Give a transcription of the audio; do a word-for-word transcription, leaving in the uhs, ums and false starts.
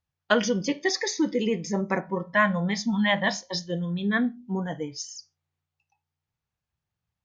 Els objectes que s'utilitzen per portar només monedes es denominen moneders.